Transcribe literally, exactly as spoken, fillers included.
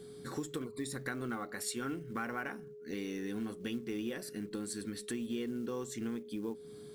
Justo me estoy sacando una vacación bárbara eh, de unos veinte días, entonces me estoy yendo, si no me equivoco,